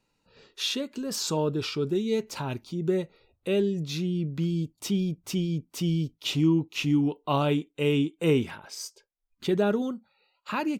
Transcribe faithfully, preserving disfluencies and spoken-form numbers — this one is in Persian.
شکل ساده شده ترکیب L G B T T T Q Q I A A هست که در اون هر یک